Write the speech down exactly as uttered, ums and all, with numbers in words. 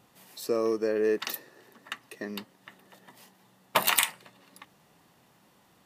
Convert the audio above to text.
so that it can